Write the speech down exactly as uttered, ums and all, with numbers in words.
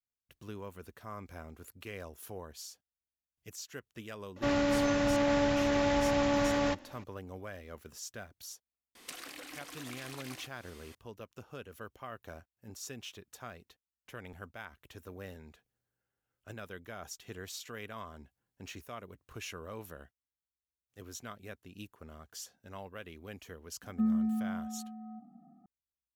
It blew over the compound with gale force. It stripped the yellow leaves from the scattered trees and sent them tumbling away over the steps. Captain Yanlin Chatterley pulled up the hood of her parka and cinched it tight, turning her back to the wind. Another gust hit her straight on, and she thought it would push her over. It was not yet the equinox, and already winter was coming on fast.